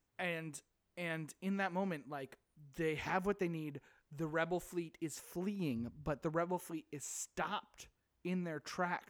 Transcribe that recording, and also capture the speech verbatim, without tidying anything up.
And and in that moment, like, they have what they need. The rebel fleet is fleeing, but the rebel fleet is stopped in their tracks